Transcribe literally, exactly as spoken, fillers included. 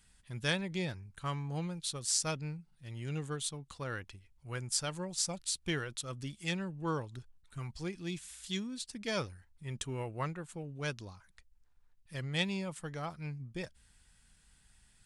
And then again come moments of sudden and universal clarity, when several such spirits of the inner world completely fuse together into a wonderful wedlock, and many a forgotten bit